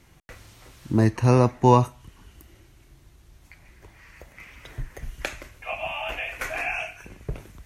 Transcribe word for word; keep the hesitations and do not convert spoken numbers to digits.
Meithal a puak.